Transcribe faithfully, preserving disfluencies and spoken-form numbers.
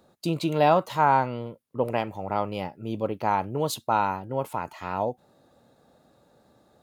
จริงๆแล้วทางโรงแรมของเราเนี่ยมีบริการนวดสปานวดฝ่าเท้า